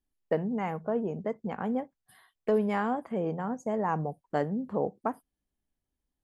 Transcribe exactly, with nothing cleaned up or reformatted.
Tỉnh nào có diện tích nhỏ nhất? Tôi nhớ thì nó sẽ là một tỉnh thuộc Bắc